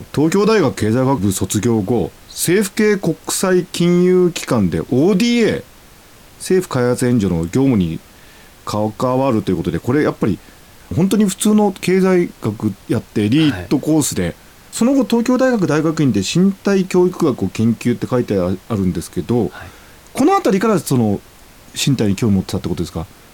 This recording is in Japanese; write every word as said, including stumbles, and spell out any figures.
東京大学経済学部卒業後、政府系国際金融機関で オーディーエー、政府開発援助の業務に関わるということで、これやっぱり本当に普通の経済学やってエリートコースで、はい、その後東京大学大学院で身体教育学を研究って書いてあるんですけど、はい、このあたりからその身体に興味を持ってたってことですか？